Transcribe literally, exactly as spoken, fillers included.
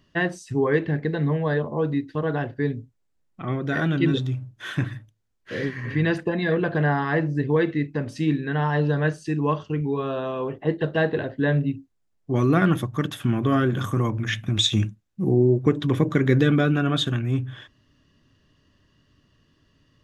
ناس هوايتها كده ان هو يقعد يتفرج على الفيلم اه، ده انا الناس كده. دي. في ناس تانية يقول لك انا عايز هواية التمثيل، ان انا عايز امثل واخرج و- والحتة بتاعت الافلام دي. والله انا فكرت في موضوع الاخراج مش التمثيل، وكنت بفكر جدا بقى ان انا مثلا ايه